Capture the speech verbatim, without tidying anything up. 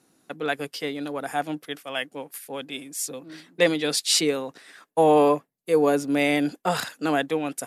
I'd be like, okay, you know what? I haven't prayed for like oh, four days, so mm. let me just chill. Or it was, man, oh, no, I don't want to